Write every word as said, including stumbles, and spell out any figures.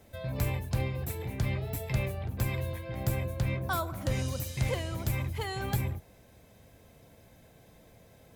Oh, who, who, who?